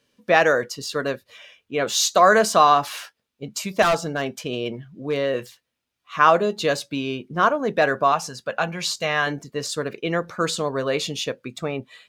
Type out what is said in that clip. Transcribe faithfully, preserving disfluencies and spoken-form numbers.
better to sort of, you know, start us off in two thousand nineteen with how to just be not only better bosses, but understand this sort of interpersonal relationship between